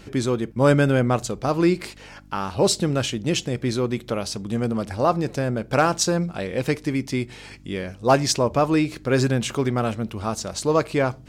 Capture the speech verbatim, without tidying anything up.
epizóde. Moje meno je Marcel Pavlík a hosťom našej dnešnej epizódy, ktorá sa bude venovať hlavne téme práce a jej efektivity, je Ladislav Pavlík, prezident školy manažmentu há cé á Slovakia.